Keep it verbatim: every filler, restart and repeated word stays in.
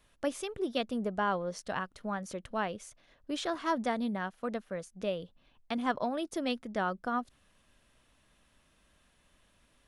By simply getting the bowels to act once or twice, we shall have done enough for the first day, and have only to make the dog comfortable.